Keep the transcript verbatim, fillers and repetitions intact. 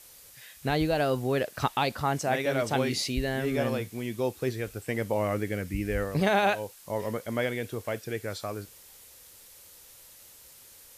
Now you gotta avoid eye contact every time avoid, you see them. You gotta and... like when you go places, you have to think about are they gonna be there, or, or, or, or am I gonna get into a fight today because I saw this.